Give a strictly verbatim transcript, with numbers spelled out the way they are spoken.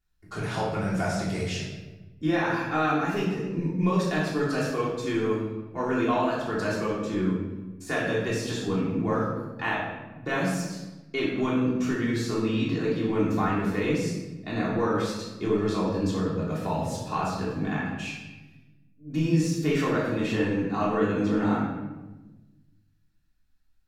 could help an investigation? Yeah, um, I think m- most experts I spoke to, or really all experts I spoke to, said that this just wouldn't work. At best, it wouldn't produce a lead, like you wouldn't find a face, and at worst, it would result in sort of like a false positive match. These facial recognition algorithms are not